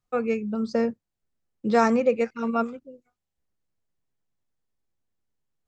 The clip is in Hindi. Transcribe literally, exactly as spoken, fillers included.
हो गया एकदम से। जान ही रहे क्या काम वाम नहीं चल